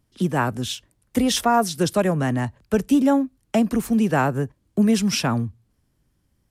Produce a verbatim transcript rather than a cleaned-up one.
idades. Três fases da história humana partilham, em profundidade, o mesmo chão.